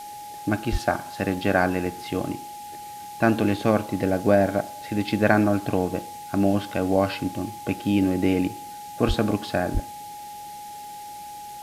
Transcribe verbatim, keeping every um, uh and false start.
Ma chissà se reggerà alle elezioni. Tanto le sorti della guerra si decideranno altrove, a Mosca e Washington, Pechino e Delhi, forse a Bruxelles.